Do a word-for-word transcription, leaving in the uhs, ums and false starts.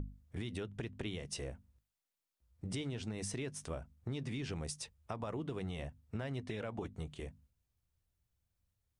ведет предприятие. Денежные средства, недвижимость, оборудование, нанятые работники.